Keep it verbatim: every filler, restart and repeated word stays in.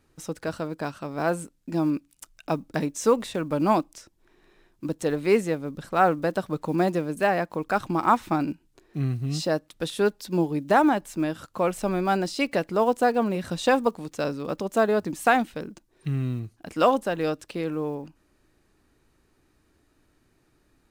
לעשות ככה וככה, ואז גם הייצוג של בנות בטלוויזיה, ובכלל, בטח בקומדיה וזה, היה כל כך מאפן, mm-hmm. שאת פשוט מורידה מעצמך כל סממן נשי, כי את לא רוצה גם להיחשב בקבוצה הזו, את רוצה להיות עם סיינפלד. Mm. את לא רוצה להיות כאילו...